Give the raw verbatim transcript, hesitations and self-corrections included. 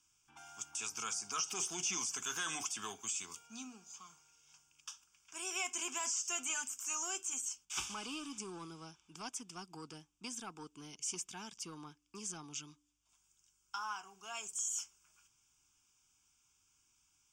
Вот тебе здрасте. Да что случилось-то? Какая муха тебя укусила? Не муха. Привет, ребят, что делать? Целуйтесь. Мария Родионова, двадцать два года, безработная, сестра Артема, не замужем. А, ругаетесь.